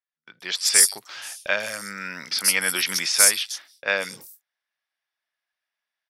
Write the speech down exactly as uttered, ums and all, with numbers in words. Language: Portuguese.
deste século, um, se não me engano, em dois mil e seis. Um,